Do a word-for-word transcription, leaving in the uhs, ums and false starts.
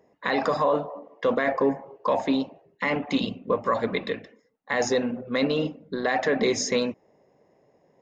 Alcohol, tobacco, coffee, and tea were prohibited, as in many Latter-day Saint